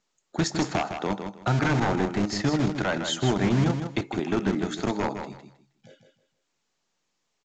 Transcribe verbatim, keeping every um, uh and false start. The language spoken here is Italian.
Questo fatto aggravò le tensioni tra il suo regno e quello degli Ostrogoti.